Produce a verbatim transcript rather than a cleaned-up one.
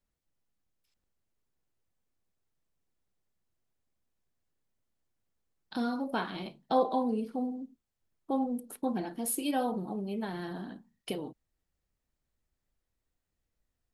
Ờ, không phải ông ông ấy không không không phải là ca sĩ đâu, mà ông ấy là kiểu